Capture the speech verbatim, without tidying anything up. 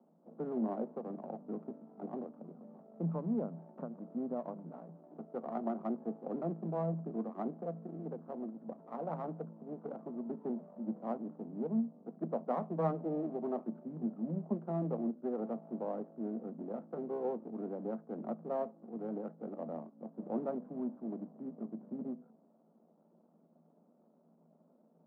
Bildung heißt ja dann auch wirklich ein anderer Karrierepfad. Informieren kann sich jeder online. Das wäre einmal Handwerk online zum Beispiel oder handwerk punkt de. Da kann man sich über alle Handwerksberufe erstmal so ein bisschen digital informieren. Es gibt auch Datenbanken, wo man nach Betrieben suchen kann. Bei uns wäre das zum Beispiel die Lehrstellenbörse oder der Lehrstellenatlas oder der Lehrstellenradar. Das sind Online-Tools, wo man die Betriebe